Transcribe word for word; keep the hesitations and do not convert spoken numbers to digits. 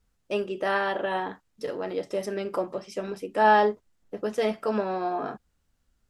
en guitarra, yo, bueno, yo estoy haciendo en composición musical, después tenés como